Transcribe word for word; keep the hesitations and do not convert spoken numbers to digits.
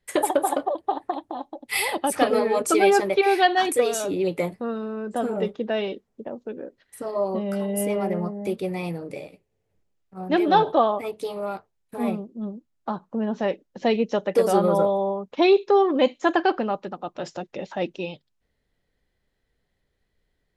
そうそうそう。わかる。そのモそのチベーション欲で、求がない暑いと、し、みたいな。うーん、多分でそう、きない気がする。そう、完成まで持っていけえないので。あ、でもでなんも、か、最近は、うはい、んうん。あ、ごめんなさい。遮っちゃったけどど、あうぞどうぞ。のー毛糸めっちゃ高くなってなかったでしたっけ、最近。